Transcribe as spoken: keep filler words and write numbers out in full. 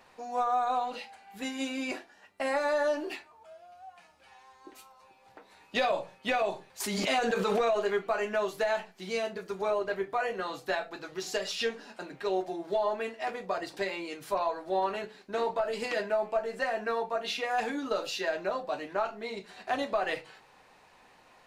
World, the end. Yo, yo, it's the end of the world, everybody knows that. The end of the world, everybody knows that. With the recession and the global warming, everybody's paying for a warning. Nobody here, nobody there, nobody share. Who loves share? Nobody, not me. Anybody?